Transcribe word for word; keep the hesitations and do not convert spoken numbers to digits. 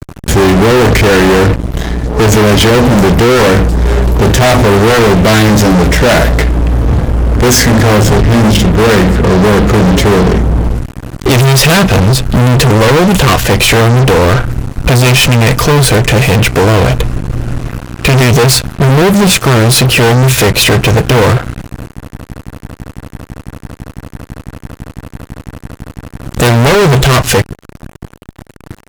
The roller carrier is that as you open the door, the top of the roller bangs on the track. This can cause the hinge to break or wear prematurely. If this happens, you need to lower the top fixture on the door, positioning it closer to the hinge below it. To do this, remove the screws securing the fixture to the door. Then lower the top fixture.